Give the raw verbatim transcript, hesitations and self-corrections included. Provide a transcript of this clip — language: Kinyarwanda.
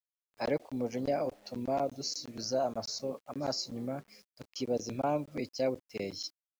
Ariko umujinya utuma dusubiza amaso inyuma tukibaza impamvu icyawuteye.